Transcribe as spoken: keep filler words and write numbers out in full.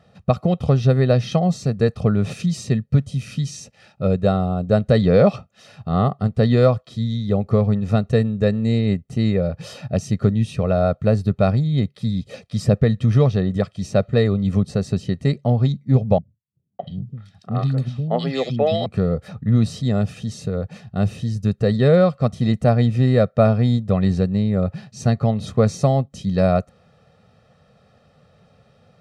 Par contre, j'avais la chance d'être le fils et le petit-fils euh, d'un, d'un tailleur, hein, un tailleur qui, il y a encore une vingtaine d'années, était euh, assez connu sur la place de Paris et qui, qui s'appelle toujours, j'allais dire qui s'appelait au niveau de sa société, Henri Urban. Hein, Henri Urban, donc, euh, lui aussi un fils, euh, un fils de tailleur. Quand il est arrivé à Paris dans les années euh, cinquante soixante, il a